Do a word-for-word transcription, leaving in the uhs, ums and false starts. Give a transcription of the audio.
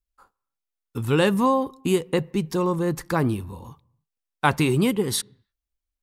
Vlevo je epitelové tkanivo a ty hnědé